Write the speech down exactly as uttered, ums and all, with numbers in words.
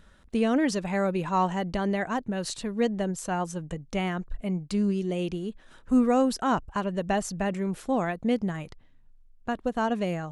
The owners of Harrowby Hall had done their utmost to rid themselves of the damp and dewy lady who rose up out of the best bedroom floor at midnight, but without avail.